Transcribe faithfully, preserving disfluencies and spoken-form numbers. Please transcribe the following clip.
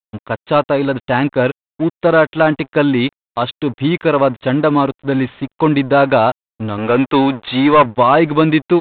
ಕಚ್ಚಾ ತೈಲದ ಟ್ಯಾಂಕರ್ ಉತ್ತರ ಅಟ್ಲಾಂಟಿಕ್ಕಲ್ಲಿ ಅಷ್ಟು ಭೀಕರವಾದ್ ಚಂಡಮಾರುತದಲ್ಲಿ ಸಿಕ್ಕೊಂಡಿದ್ದಾಗ ನಂಗಂತೂ ಜೀವ ಬಾಯ್ಗ್ ಬಂದಿತ್ತು.